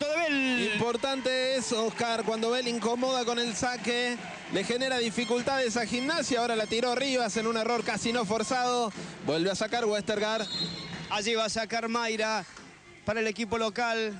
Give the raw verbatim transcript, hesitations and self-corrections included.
Importante es, Oscar, cuando Bell incomoda con el saque, le genera dificultades a Gimnasia. Ahora la tiró Rivas en un error casi no forzado. Vuelve a sacar Westergaard. Allí va a sacar Mayra para el equipo local.